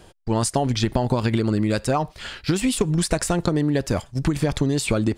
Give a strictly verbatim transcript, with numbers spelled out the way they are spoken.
Pour l'instant, vu que j'ai pas encore réglé mon émulateur, je suis sur BlueStack cinq comme émulateur. Vous pouvez le faire tourner sur L D